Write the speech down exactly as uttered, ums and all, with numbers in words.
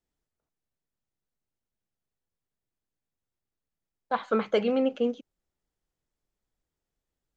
صح، فمحتاجين منك انتي.